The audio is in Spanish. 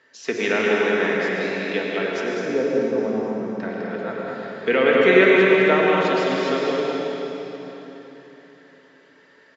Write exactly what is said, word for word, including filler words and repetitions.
Se mira algo bueno, este, y al parecer sí ha tenido buenos comentarios, ¿verdad? Pero a ver qué día nos juntamos, así,